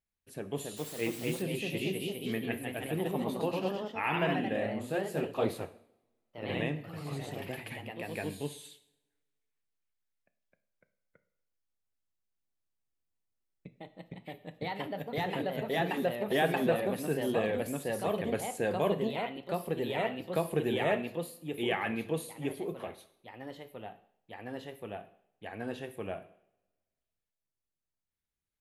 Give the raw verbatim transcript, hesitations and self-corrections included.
مسلسل. بص بص يوسف الشريف من ألفين وخمستاشر عمل مسلسل قيصر. تمام. قيصر ده كان كان كان بص يعني احنا في نفس يعني احنا في يعني احنا في يعني احنا في نفس بس برضه بس برضه يعني كفر دلهاب كفر دلهاب يعني بص يعني بص يفوق القيصر. يعني انا شايفه لا يعني انا شايفه لا يعني انا شايفه لا